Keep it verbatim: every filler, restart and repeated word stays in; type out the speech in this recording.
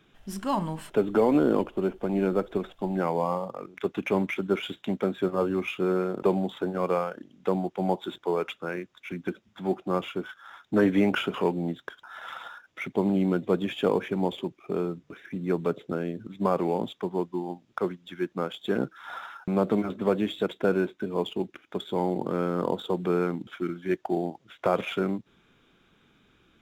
zgonów. Te zgony, o których pani redaktor wspomniała, dotyczą przede wszystkim pensjonariuszy Domu Seniora i Domu Pomocy Społecznej, czyli tych dwóch naszych największych ognisk. Przypomnijmy, dwadzieścia osiem osób w chwili obecnej zmarło z powodu kowid dziewiętnaście, natomiast dwadzieścia cztery z tych osób to są osoby w wieku starszym.